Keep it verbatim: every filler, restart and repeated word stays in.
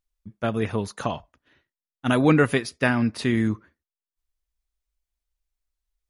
Beverly Hills Cop. And I wonder if it's down to